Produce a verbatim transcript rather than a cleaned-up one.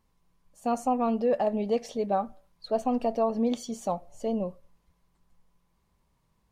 cinq cent vingt-deux avenue d'Aix-les-Bains, soixante-quatorze mille six cents Sénot